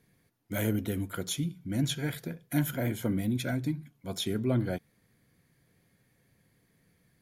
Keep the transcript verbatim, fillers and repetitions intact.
Wij hebben democratie, mensenrechten en vrijheid van meningsuiting, wat zeer belangrijk is.